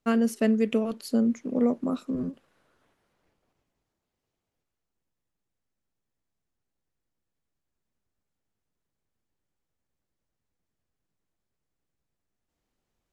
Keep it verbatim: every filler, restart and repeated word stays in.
Plan ist, wenn wir dort sind, Urlaub machen.